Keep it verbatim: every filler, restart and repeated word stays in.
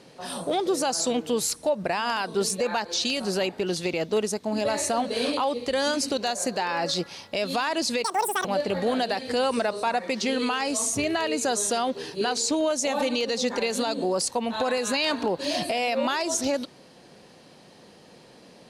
Um dos assuntos cobrados, debatidos aí pelos vereadores é com relação ao trânsito da cidade. É, vários vereadores estão à tribuna da Câmara para pedir mais sinalização nas ruas e avenidas de Três Lagoas, como, por exemplo, é, mais redução